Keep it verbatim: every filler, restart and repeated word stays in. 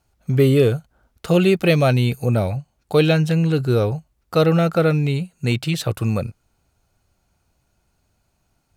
बेयो थोली प्रेमानि उनाव कल्याणजों लोगोआव करुणाकरननि नैथि सावथुनमोन।